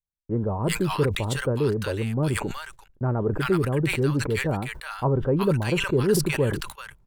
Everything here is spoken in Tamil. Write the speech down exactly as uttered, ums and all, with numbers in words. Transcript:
எங்க ஆபீசரை பார்த்தாலே பயமா இருக்கும். நான் அவர்கிட்ட ஏதாவது கேள்வி கேட்டா அவர் கையில மரஸ்கேலை எடுத்துக்குவாரு.